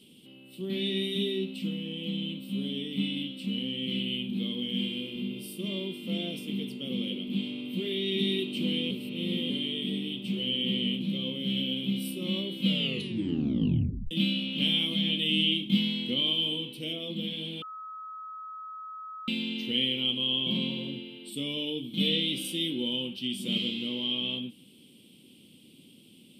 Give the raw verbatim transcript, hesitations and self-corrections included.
Freight train, freight train, going so fast it gets better later. Freight train, freight train, going so fast. Now Annie, go tell them train I'm on, so they see, won't ye seven know I'm